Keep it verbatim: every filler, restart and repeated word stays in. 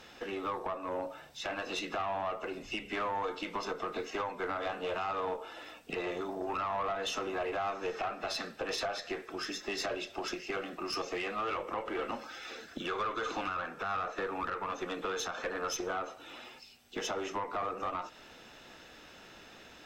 Cuando se han necesitado al principio equipos de protección que no habían llegado, eh, hubo una ola de solidaridad de tantas empresas que pusisteis a disposición, incluso cediendo de lo propio, ¿no? Y yo creo que es fundamental hacer un reconocimiento de esa generosidad que os habéis volcado en donación.